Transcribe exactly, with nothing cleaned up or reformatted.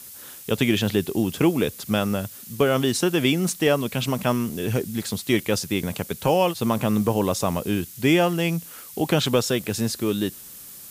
Jag tycker det känns lite otroligt, men börjar de visa lite vinst igen, då kanske man kan liksom styrka sitt egna kapital så man kan behålla samma utdelning och kanske börja sänka sin skuld lite.